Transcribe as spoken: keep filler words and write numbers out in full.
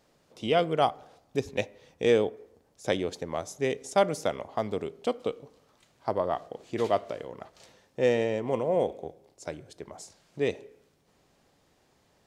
ティアグラですね、えー、を採用してます。で、サルサのハンドル、ちょっと幅がこう広がったような、えー、ものをこう採用してます。で、